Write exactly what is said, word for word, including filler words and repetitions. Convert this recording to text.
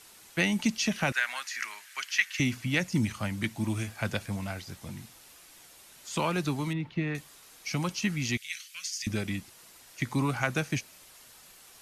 و اینکه چه خدماتی رو با چه کیفیتی میخوایم به گروه هدفمون عرضه کنیم. سوال دوم اینه که شما چه ویژگی خاصی دارید که گروه هدف